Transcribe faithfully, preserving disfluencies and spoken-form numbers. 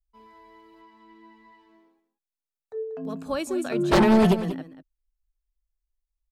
While poisons are generally given